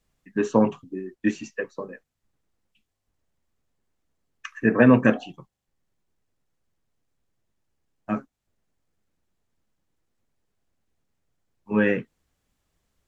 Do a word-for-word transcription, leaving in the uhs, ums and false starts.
le centre de, du système solaire. C'est vraiment captivant. Ah, ouais.